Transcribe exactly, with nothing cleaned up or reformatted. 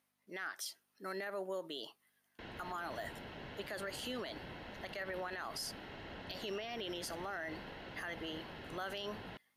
not, nor never will be, a monolith, because we're human like everyone else. And humanity needs to learn how to be loving